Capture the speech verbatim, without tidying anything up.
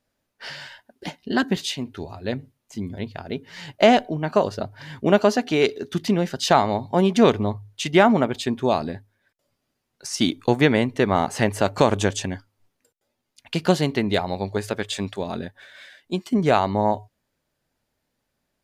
Beh, la percentuale, signori cari, è una cosa, una cosa che tutti noi facciamo ogni giorno. Ci diamo una percentuale. Sì, ovviamente, ma senza accorgercene. Che cosa intendiamo con questa percentuale? Intendiamo